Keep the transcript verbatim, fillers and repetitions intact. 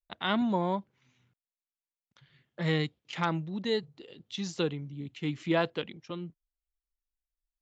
اما کمبود چیز داریم دیگه، کیفیت داریم، چون